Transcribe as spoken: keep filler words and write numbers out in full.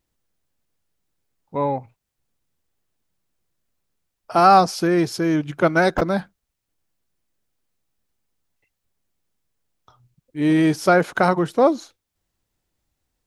Qual? Ah, sei, sei, o de caneca, né? E sai ficar gostoso?